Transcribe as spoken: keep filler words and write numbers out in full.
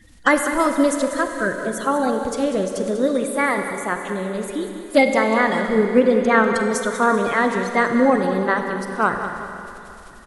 I suppose Mister Cuthbert is hauling potatoes to the Lily Sands this afternoon, is he? Said Diana, who had ridden down to Mister Harmon Andrews that morning in Matthew's car.